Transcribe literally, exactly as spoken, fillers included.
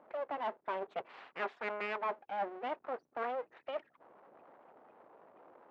interessante as chamadas execuções fiscais.